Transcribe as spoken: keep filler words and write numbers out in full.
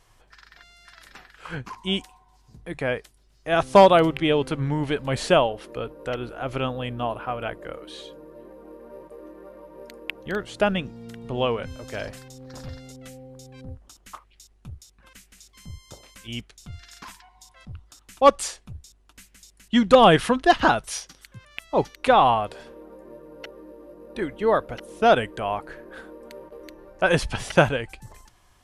E okay. I thought I would be able to move it myself, but that is evidently not how that goes. You're standing below it, okay. Eep. What? You died from that? Oh god. Dude, you are pathetic, Doc. That is pathetic.